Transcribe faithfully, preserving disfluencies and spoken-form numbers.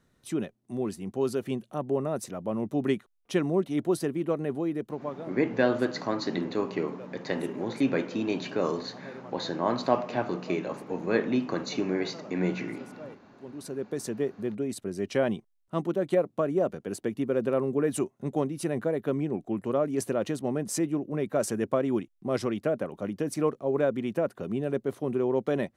mulți din poză fiind abonați la banul public. Cel mult, ei pot servi doar nevoii de propagandă. Red Velvet's concert in Tokyo, attended mostly by teenage girls, was a non-stop cavalcade of overtly consumerist imagery. Condusă de P S D de doisprezece ani. Am putea chiar paria pe perspectivele de la Lungulețu, în condițiile în care căminul cultural este la acest moment sediul unei case de pariuri. Majoritatea localităților au reabilitat căminele pe fonduri europene.